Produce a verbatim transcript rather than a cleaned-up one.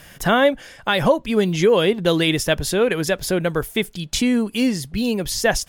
time. I hope you enjoyed the latest episode. It was episode number fifty-two, Is Being Obsessed